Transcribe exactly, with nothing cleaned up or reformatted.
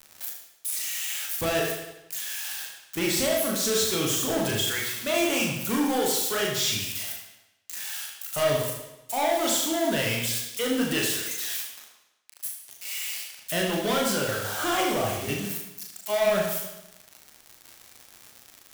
But the San Francisco School District made a Google spreadsheet of all the school names in the district. And the ones that are highlighted are